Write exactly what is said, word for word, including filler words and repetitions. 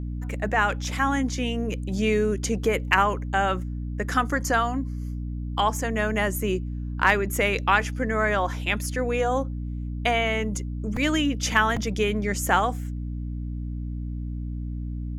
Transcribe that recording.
about challenging you to get out of the comfort zone, also known as the, I would say, entrepreneurial hamster wheel, and really challenge again yourself